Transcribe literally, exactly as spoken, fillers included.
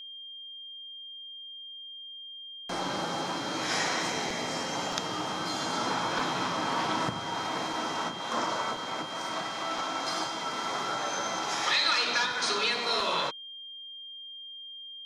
Bueno, ahí están subiendo